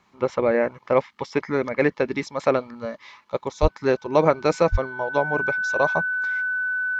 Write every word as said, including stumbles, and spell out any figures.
هندسة بقى. يعني انت لو بصيت لمجال التدريس مثلا ككورسات لطلاب هندسة، فالموضوع مربح بصراحة.